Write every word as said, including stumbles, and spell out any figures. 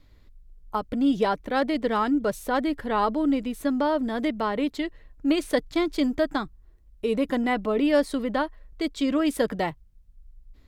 अपनी यात्रा दे दुरान बस्सा दे खराब होने दी संभावना दे बारे च में सच्चैं चिंतत आं, एह्दे कन्नै बड़ी असुविधा ते चिर होई सकदा ऐ।